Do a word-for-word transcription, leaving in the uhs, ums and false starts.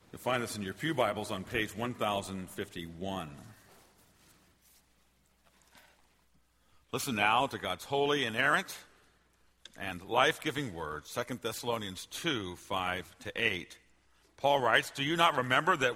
You'll find this in your pew Bibles on page one thousand fifty-one. Listen now to God's holy, inerrant, and life-giving word, Second Thessalonians two, five to eight. Paul writes, "Do you not remember that